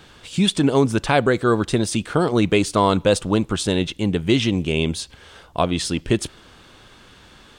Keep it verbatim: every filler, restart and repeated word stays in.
Houston owns the tiebreaker over Tennessee currently based on best win percentage in division games. Obviously, Pittsburgh